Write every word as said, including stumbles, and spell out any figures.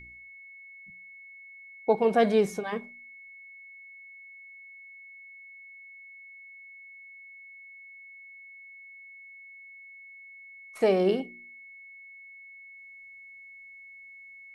Por conta disso, né? Sei.